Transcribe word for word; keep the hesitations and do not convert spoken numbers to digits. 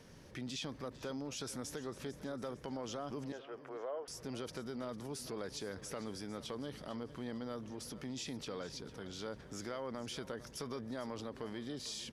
pięćdziesiąt lat temu, szesnastego kwietnia, Dar Pomorza również wypływał, z tym, że wtedy na dwustulecie Stanów Zjednoczonych, a my płyniemy na dwustupięćdziesięciolecie. Także zgrało nam się tak co do dnia, można powiedzieć.